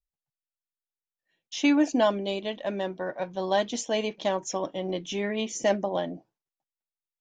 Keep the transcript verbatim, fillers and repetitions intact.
She was nominated a member of the Legislative Council in Negeri Sembilan.